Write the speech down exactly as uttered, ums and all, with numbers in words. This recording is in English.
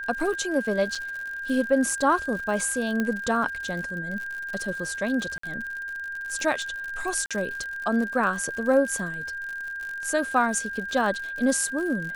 Approaching the village, he had been startled by seeing the dark gentleman, a total stranger to him, stretched prostrate on the grass at the roadside, so far as he could judge, in a swoon.